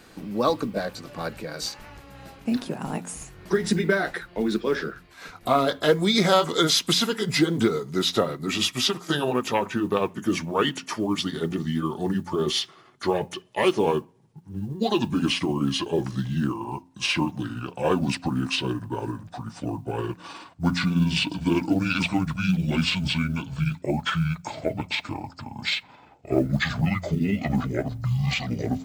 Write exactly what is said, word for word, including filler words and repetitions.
Welcome back to the podcast. Thank you, Alex. Great to be back. Always a pleasure. Uh, and we have a specific agenda this time. There's a specific thing I want to talk to you about because right towards the end of the year, Oni Press dropped, I thought, one of the biggest stories of the year. Certainly, I was pretty excited about it and pretty floored by it, which is that Oni is going to be licensing the Archie comics characters, uh, which is really cool, and there's a lot of news and a lot of